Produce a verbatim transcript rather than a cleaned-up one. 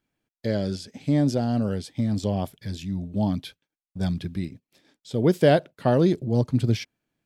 as hands-on or as hands-off as you want them to be. So with that, Carly, welcome to the show.